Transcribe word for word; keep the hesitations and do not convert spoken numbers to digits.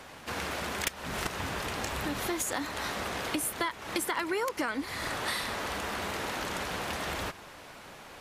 Professor, is that, is that a real gun?